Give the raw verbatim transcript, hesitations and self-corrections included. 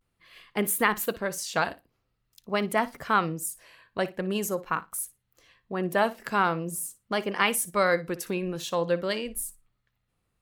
and snaps the purse shut. When death comes, like the measles pox, when death comes like an iceberg between the shoulder blades,